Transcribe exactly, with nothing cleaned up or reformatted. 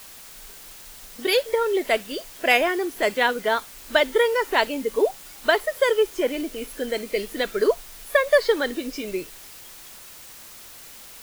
Break డౌన్లు తగ్గి ప్రయాణం సజావుగా భద్రంగా సాగేందుకు బస్సు సర్వీస్ చర్యలు తీసుకుందని తెలిసినప్పుడు సంతోషం అనిపించింది.